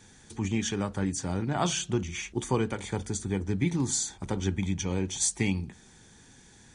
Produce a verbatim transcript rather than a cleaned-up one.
późniejsze lata licealne, aż do dziś. Utwory takich artystów jak The Beatles, a także Billy Joel czy Sting.